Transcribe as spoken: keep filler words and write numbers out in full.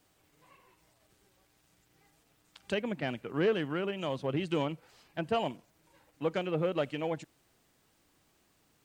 Take a mechanic that really, really knows what he's doing and tell him, look under the hood like you know what you're